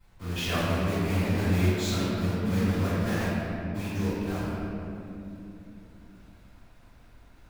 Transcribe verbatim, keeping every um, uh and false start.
The shouting began and the excitement went like that. We dropped out.